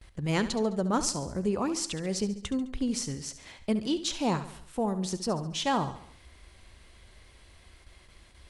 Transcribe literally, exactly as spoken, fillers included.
The mantle of the mussel or the oyster is in two pieces, and each half forms its own shell.